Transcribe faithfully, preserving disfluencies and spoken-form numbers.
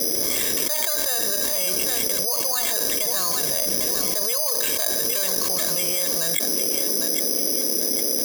Second, third of the page is what do I hope to get out of it. So we all expect that during the course of a year's mentoring.